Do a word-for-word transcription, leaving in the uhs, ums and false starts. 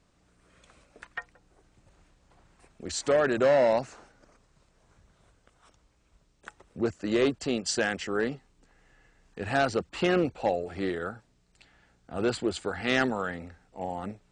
We started off with the eighteenth century. It has a pin pole here. Now this was for hammering on.